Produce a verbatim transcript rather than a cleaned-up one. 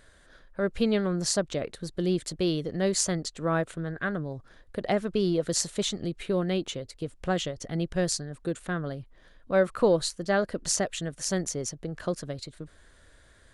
Her opinion on the subject was believed to be that no scent derived from an animal could ever be of a sufficiently pure nature to give pleasure to any person of good family, where, of course, the delicate perception of the senses had been cultivated for